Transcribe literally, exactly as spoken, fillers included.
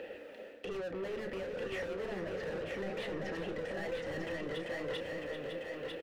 He would later be able to see the connections when he decides to enter into